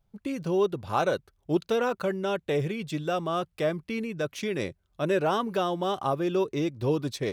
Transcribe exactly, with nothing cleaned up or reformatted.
કેમ્પ્ટી ધોધ ભારત, ઉત્તરાખંડના ટેહરી જિલ્લામાં કેમ્પ્ટીની દક્ષિણે અને રામ ગાંવમાં આવેલો એક ધોધ છે.